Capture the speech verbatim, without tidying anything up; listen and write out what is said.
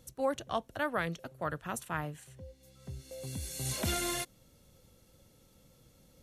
Sport up at around a quarter past five.